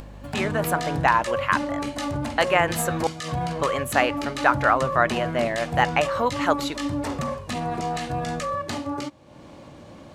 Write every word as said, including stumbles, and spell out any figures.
fear that something bad would happen. Again, some more insight from Doctor Olivardia there that I hope helps you